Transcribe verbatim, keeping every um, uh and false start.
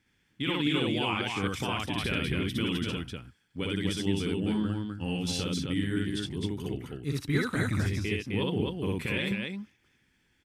You don't need a watch or a clock to tell you it's Miller time. Weather gets a little bit warmer, all of a sudden the beer gets a little colder. It's beer cracking season. Whoa, okay.